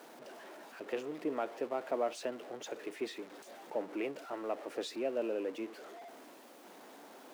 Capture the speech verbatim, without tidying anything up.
Aquest últim acte va acabar sent un sacrifici, complint amb la profecia de l'elegit.